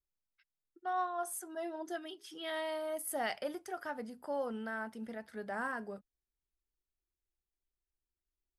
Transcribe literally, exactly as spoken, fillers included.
Nossa, o meu irmão também tinha essa. Ele trocava de cor na temperatura da água?